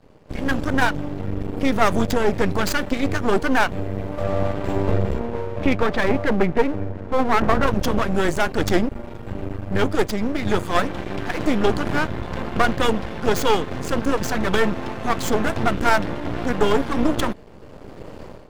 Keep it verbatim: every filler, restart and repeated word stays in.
Kỹ năng thoát nạn. Khi vào vui chơi cần quan sát kỹ các lối thoát nạn. Khi có cháy cần bình tĩnh, hô hoán báo động cho mọi người ra cửa chính. Nếu cửa chính bị lửa khói, hãy tìm lối thoát khác, ban công, cửa sổ, sân thượng sang nhà bên hoặc xuống đất bằng thang. Tuyệt đối không núp trong